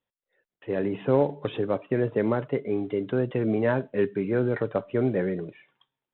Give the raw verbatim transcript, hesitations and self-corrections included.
Realizó observaciones de Marte e intentó determinar el período de rotación de Venus.